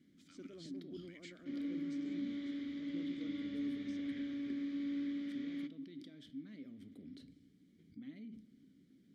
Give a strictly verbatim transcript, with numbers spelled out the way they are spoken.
setelah membunuh anak-anak Palestina. Dat dit juist mij overkomt. Mij